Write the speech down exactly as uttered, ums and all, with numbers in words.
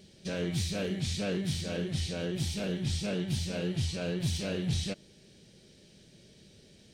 Shake, shake, shake, shake, shake, shake, shake, shake, shake, shake, shake.